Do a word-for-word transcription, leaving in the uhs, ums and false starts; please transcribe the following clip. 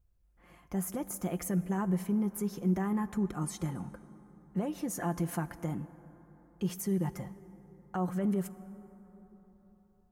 Das letzte Exemplar befindet sich in deiner Tut-Ausstellung. Welches Artefakt denn? Ich zögerte. Auch wenn wir...